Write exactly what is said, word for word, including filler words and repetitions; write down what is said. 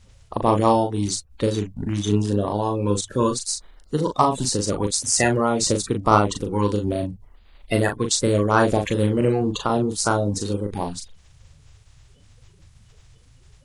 about all these desert regions and along most coasts, little offices at which the samurai says goodbye to the world of men, and at which they arrive after their minimum time of silence is overpassed.